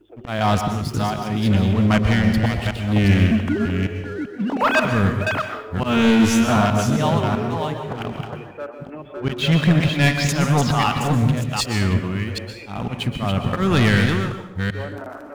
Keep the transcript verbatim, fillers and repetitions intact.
I asked most of you know, when my parents watched the news, was uh, yellow like which you can connect several dots and get to uh, what you brought up earlier.